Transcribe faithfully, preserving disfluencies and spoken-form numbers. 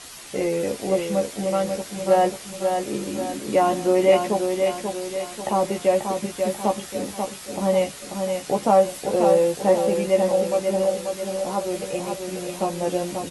Ee, ulaşım açısından çok güzel, güzel yani böyle çok böyle çok tabiri caizse bir sapsın, hani hani o tarz e, serserilerin olmadığını, daha böyle emekli insanların